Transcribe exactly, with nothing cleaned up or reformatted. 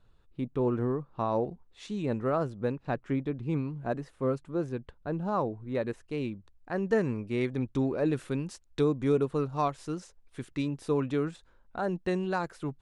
He told her how she and her husband had treated him at his first visit and how he had escaped, and then gave them two elephants, two beautiful horses, fifteen soldiers, and ten lakhs rupees.